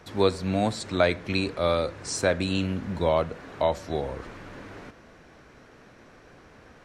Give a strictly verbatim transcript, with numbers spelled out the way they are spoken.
It was most likely a Sabine god of war.